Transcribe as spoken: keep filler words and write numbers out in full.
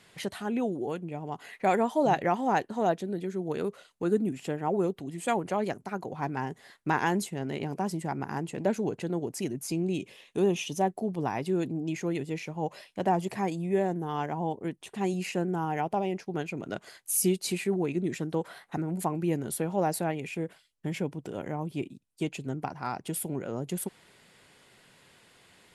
是他遛我，你知道吗？然后然后后来然后后来后来真的就是我又我一个女生，然后我又独居，虽然我知道养大狗还蛮蛮安全的，养大型犬还蛮安全，但是我真的我自己的精力有点实在顾不来，就你说有些时候要带它去看医院呐、啊，然后呃去看医生呐、啊，然后大半夜出门什么的，其实其实我一个女生都还蛮不方便的，所以后来虽然也是很舍不得，然后也也只能把它就送人了，就送。